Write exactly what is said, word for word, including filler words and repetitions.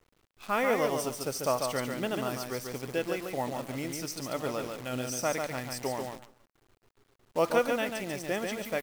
Higher levels of testosterone minimize risk of a deadly form of immune system overload known as cytokine storm. While COVID nineteen has damaging effects